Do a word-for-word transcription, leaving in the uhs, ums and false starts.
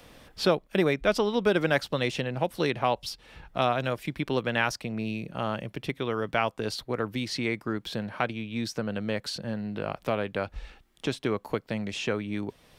So anyway, that's a little bit of an explanation, and hopefully it helps. Uh, I know a few people have been asking me uh, in particular about this. What are V C A groups and how do you use them in a mix? And I uh, thought I'd uh, just do a quick thing to show you